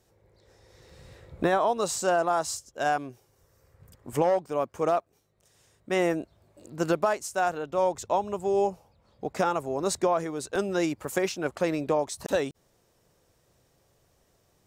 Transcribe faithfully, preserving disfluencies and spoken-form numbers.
Now on this uh, last um, vlog that I put up, man, the debate started, a dog's omnivore or carnivore, and this guy who was in the profession of cleaning dogs' teeth